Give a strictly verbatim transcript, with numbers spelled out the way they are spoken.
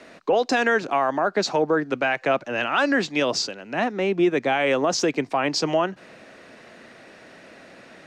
Goaltenders are Marcus Hoberg, the backup, and then Anders Nielsen, and that may be the guy, unless they can find someone.